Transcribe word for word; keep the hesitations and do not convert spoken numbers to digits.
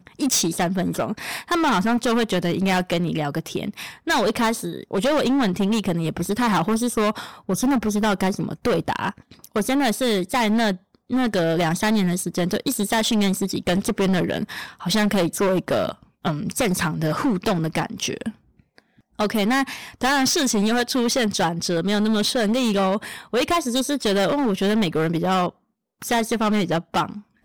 一起三分钟，他们好像就会觉得应该要跟你聊个天。那我一开始我觉得我英文听力可能也不是太好，或是说我真的不知道该怎么对答，我真的是在那那个两三年的时间就一直在训练自己跟这边的人好像可以做一个嗯正常的互动的感觉。OK， 那当然事情又会出现转折，没有那么顺利咯。我一开始就是觉得，哦，我觉得美国人比较在这方面比较棒，